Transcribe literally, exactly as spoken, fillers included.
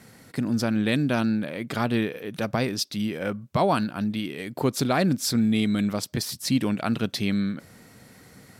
in unseren Ländern äh, gerade dabei ist, die äh, Bauern an die äh, kurze Leine zu nehmen, was Pestizide und andere Themen